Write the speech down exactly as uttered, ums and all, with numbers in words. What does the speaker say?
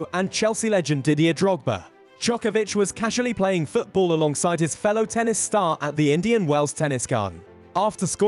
and Chelsea legend Didier Drogba. Djokovic was casually playing football alongside his fellow tennis star at the Indian Wells Tennis Garden. After scoring